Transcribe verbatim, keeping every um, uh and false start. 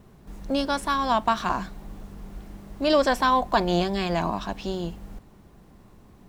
นี่ก็เศร้าแล้วปะคะไม่รู้จะเศร้ากว่านี้ยังไงแล้วอะค่ะพี่